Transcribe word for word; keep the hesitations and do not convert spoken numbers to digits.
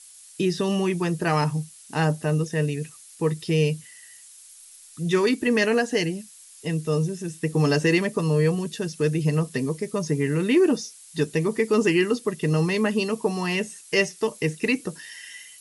hizo un muy buen trabajo adaptándose al libro, porque yo vi primero la serie, entonces, este, como la serie me conmovió mucho, después dije, no, tengo que conseguir los libros, yo tengo que conseguirlos porque no me imagino cómo es esto escrito.